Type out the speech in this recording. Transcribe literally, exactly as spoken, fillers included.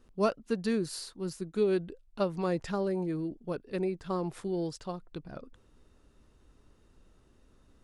What the deuce was the good of my telling you what any tomfools talked about?